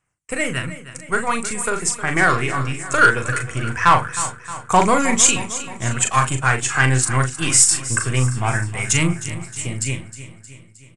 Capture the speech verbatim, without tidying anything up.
Today then, we're going to focus primarily on the third of the competing powers, called Northern Qi, and which occupied China's northeast, including modern Beijing and Tianjin.